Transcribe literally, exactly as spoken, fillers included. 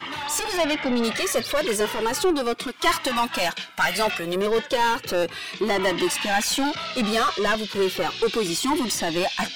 Si vous avez communiqué cette fois des informations de votre carte bancaire, par exemple le numéro de carte, la date d'expiration, eh bien là vous pouvez faire opposition, vous le savez, à